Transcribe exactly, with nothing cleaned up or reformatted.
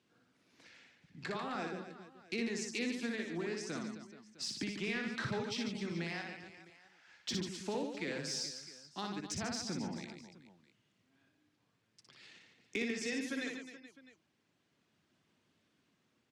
God, in his infinite wisdom, began coaching humanity to focus on the testimony. In his infinite